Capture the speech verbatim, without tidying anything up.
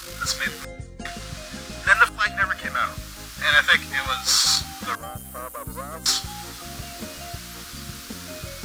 This made then the fight never came out, and I think it was the